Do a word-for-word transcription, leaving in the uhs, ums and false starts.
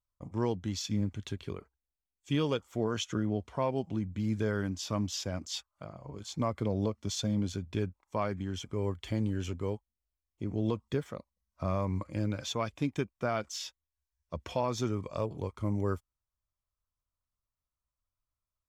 rural B C in particular, feel that forestry will probably be there in some sense. Uh, it's not going to look the same as it did five years ago or ten years ago. It will look different. Um, and so I think that that's a positive outlook on where